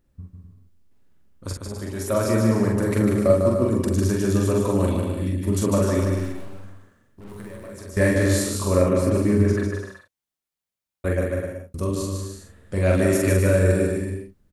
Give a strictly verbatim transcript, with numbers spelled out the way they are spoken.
O sea, como que yo estaba así en el momento de que me gustaba el fútbol, entonces ellos no son como el, el impulso para seguir. Uno quería parecerse a ellos, cobrar los tiros libres, regalar dos, pegarle izquierda, de,